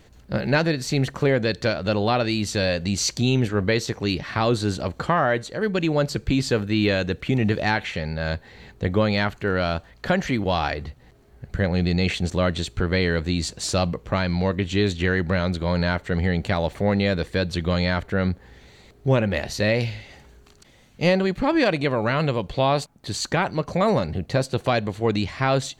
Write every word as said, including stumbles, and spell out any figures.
Uh, now that it seems clear that uh, that a lot of these uh, these schemes were basically houses of cards, everybody wants a piece of the uh, the punitive action. Uh, they're going after uh, Countrywide, apparently the nation's largest purveyor of these subprime mortgages. Jerry Brown's going after him here in California. The feds are going after him. What a mess, eh? And we probably ought to give a round of applause to Scott McClellan, who testified before the House